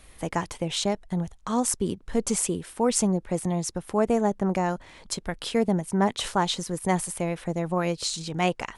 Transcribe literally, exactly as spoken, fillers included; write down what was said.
They got to their ship and with all speed put to sea, forcing the prisoners before they let them go to procure them as much flesh as was necessary for their voyage to Jamaica.